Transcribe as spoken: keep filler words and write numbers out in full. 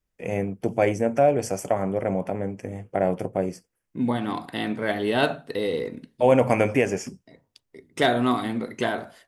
en tu país natal o estás trabajando remotamente para otro país? Bueno, en realidad, eh, O bueno, cuando empieces. claro, no, en re- claro.